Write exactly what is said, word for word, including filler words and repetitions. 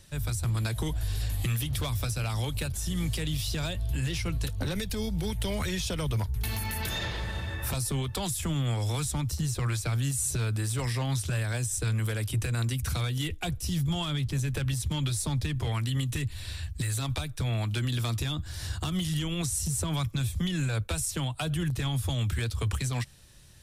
Face à Monaco, une victoire face à la Rocade Team qualifierait les Choletais. La météo, beau temps et chaleur demain. Face aux tensions ressenties sur le service des urgences, l'A R S Nouvelle-Aquitaine indique travailler activement avec les établissements de santé pour en limiter les impacts en deux mille vingt et un. un million six cent vingt-neuf mille patients adultes et enfants ont pu être pris en charge.